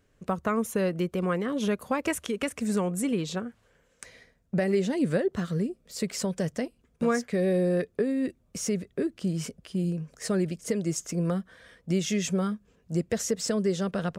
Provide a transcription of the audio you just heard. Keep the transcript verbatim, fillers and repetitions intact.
L'importance des témoignages, je crois. Qu'est-ce qui, qu'est-ce qu'ils vous ont dit, les gens? Ben, les gens, ils veulent parler, ceux qui sont atteints, parce ouais. que eux, c'est eux qui, qui sont les victimes des stigmas, des jugements, des perceptions des gens par rapport